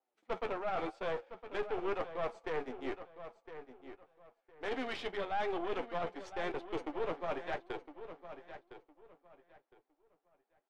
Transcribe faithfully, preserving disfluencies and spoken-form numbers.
Flip it around and say, let the word of God stand in you. Maybe we should be allowing the word of God to stand us, because the word of God is active.